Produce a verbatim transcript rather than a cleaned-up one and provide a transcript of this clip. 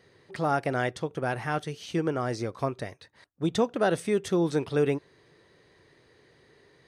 Clark and I talked about how to humanize your content. We talked about a few tools including